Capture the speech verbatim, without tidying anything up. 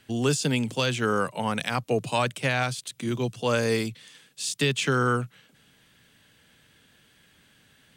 listening pleasure on Apple Podcast, Google Play, Stitcher,